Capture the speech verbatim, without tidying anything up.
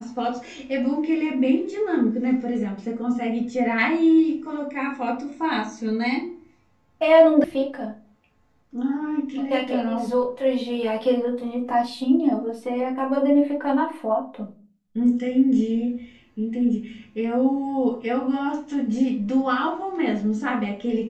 fotos, é bom que ele é bem dinâmico, né? Por exemplo, você consegue tirar e colocar a foto fácil, né? É, não fica. Ai, que Porque legal. aqueles outros de, aqueles outros de taxinha, você acaba danificando a foto. Entendi, entendi. Eu, eu gosto de, do álbum mesmo, sabe? Aquele